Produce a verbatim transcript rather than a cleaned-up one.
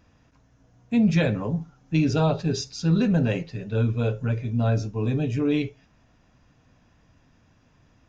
In general, these artists eliminated overt recognizable imagery.